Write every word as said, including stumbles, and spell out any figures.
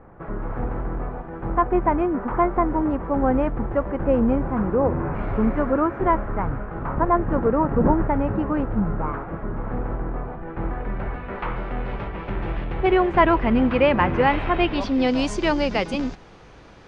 사패산은 북한산 국립공원의 북쪽 끝에 있는 산으로 동쪽으로 수락산, 서남쪽으로 도봉산에 끼고 있습니다. 회룡사로 가는 길에 마주한 사백이십 년의 수령을 가진